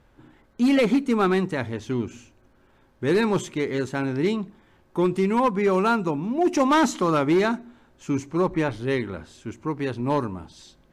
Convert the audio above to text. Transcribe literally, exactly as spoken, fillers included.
ilegítimamente a Jesús. Veremos que el Sanedrín continuó violando mucho más todavía sus propias reglas, sus propias normas.